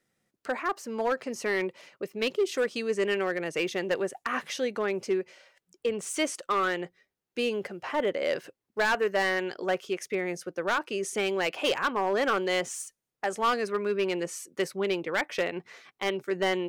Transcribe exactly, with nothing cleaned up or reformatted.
perhaps more concerned with making sure he was in an organization that was actually going to insist on being competitive, rather than, like he experienced with the Rockies, saying like, hey, I'm all in on this as long as we're moving in this this winning direction. And for then